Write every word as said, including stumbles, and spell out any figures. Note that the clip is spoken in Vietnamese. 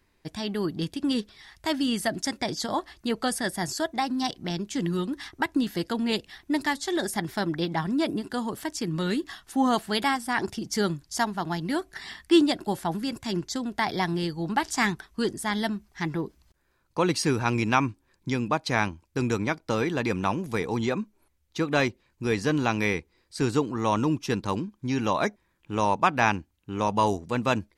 phải thay đổi để thích nghi. Thay vì dậm chân tại chỗ, nhiều cơ sở sản xuất đã nhạy bén chuyển hướng, bắt nhịp với công nghệ, nâng cao chất lượng sản phẩm để đón nhận những cơ hội phát triển mới, phù hợp với đa dạng thị trường trong và ngoài nước. Ghi nhận của phóng viên Thành Trung tại làng nghề gốm Bát Tràng, huyện Gia Lâm, Hà Nội. Có lịch sử hàng nghìn năm, nhưng Bát Tràng từng được nhắc tới là điểm nóng về ô nhiễm. Trước đây, người dân làng nghề sử dụng lò nung truyền thống như lò ếch, lò bát đàn, lò bầu, vân vân